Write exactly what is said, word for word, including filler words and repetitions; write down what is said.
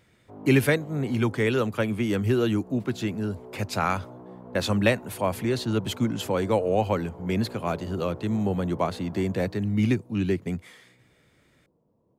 Elefanten i lokalet omkring V M hedder jo ubetinget Katar, der som land fra flere sider beskyldes for ikke at overholde menneskerettigheder, og det må man jo bare sige, det er endda den milde udlægning.